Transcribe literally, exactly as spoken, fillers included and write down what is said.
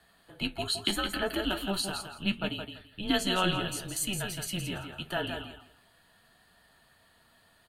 Tipus és el cràter La Fossa, Lipari, Illes Eòlies, Messina, Sicília, Itàlia.